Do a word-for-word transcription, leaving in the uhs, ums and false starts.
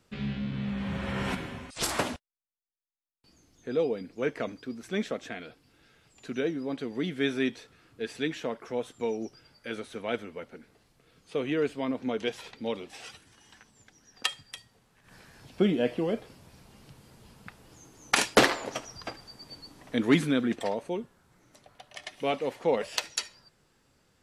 Hello and welcome to the Slingshot channel. Today we want to revisit a slingshot crossbow as a survival weapon. So here is one of my best models. It's pretty accurate and reasonably powerful, but of course